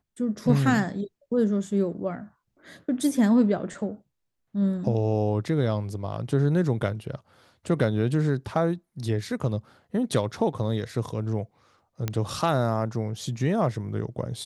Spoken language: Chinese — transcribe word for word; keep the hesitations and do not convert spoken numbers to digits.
就是出嗯，汗也不会说是有味儿，就之前会比较臭。嗯。哦，这个样子嘛，就是那种感觉啊，就感觉就是它也是可能，因为脚臭可能也是和这种，嗯，就汗啊这种细菌啊什么的有关系。